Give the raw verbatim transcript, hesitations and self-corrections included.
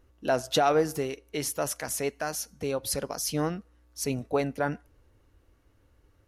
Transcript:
Las llaves de estas casetas de observación se encuentran